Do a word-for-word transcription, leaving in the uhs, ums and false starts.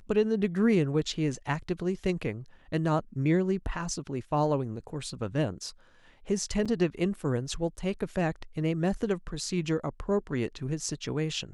but in the degree in which he is actively thinking and not merely passively following the course of events, his tentative inference will take effect in a method of procedure appropriate to his situation.